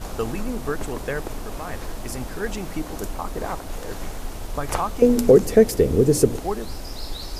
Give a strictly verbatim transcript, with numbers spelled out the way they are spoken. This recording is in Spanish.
the leading virtual therapy provider is encouraging people to talk it out in therapy by talking or texting with a supportive